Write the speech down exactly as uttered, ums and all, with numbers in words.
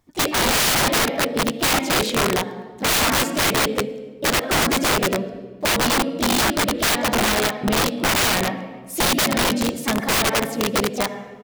ഇരിക്കാൻ ശേഷിയുള്ള സ്റ്റേഡിയത്തിൽ ഇറക്കുമതി ചെയ്തതും പൊടിയും തീയും പിടിക്കാത്തതുമായ മേൽക്കൂരയാണ് സി ഡബ്ല്യു ജി സംഘാടകർ സ്വീകരിച്ച